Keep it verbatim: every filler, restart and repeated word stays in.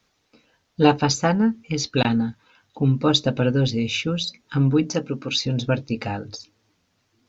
La façana és plana, composta per dos eixos amb buits de proporcions verticals.